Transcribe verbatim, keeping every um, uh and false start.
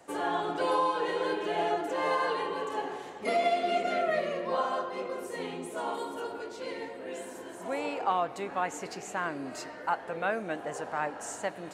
We are Dubai City Sound. At the moment, there's about seventy